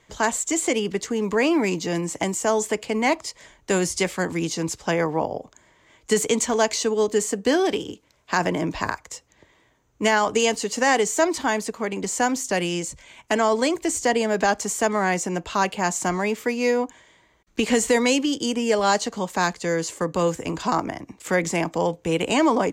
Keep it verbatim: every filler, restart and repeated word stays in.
Plasticity between brain regions and cells that connect those different regions play a role? Does intellectual disability have an impact? Now, the answer to that is sometimes, according to some studies, and I'll link the study I'm about to summarize in the podcast summary for you, because there may be etiological factors for both in common. For example, beta amyloid